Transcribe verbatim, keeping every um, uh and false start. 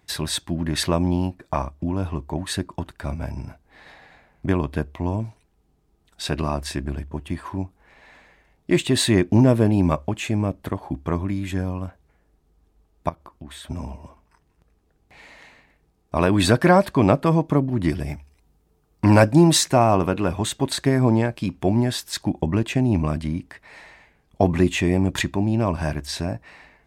Sl z půdy slamník a ulehl kousek od kamen. Bylo teplo, sedláci byli potichu, ještě si je unavenýma očima trochu prohlížel, pak usnul. Ale už zakrátko na toho probudili. Nad ním stál vedle hospodského nějaký po městsku oblečený mladík, obličejem připomínal herce